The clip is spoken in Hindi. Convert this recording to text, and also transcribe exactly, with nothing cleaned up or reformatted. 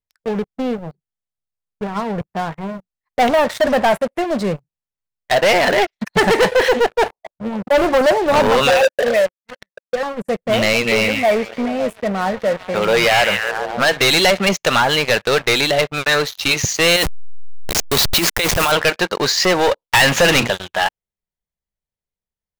उड़ती हूँ। क्या उड़ता है? पहला अक्षर बता सकते हो मुझे? अरे अरे बोलो ना, बहुत क्या हो सकता है? नहीं नहीं लाइफ में इस्तेमाल करते हो यार, मैं डेली लाइफ में इस्तेमाल नहीं करते हो। डेली लाइफ में उस चीज से उस चीज का इस्तेमाल करते हो तो उससे वो आंसर निकलता है।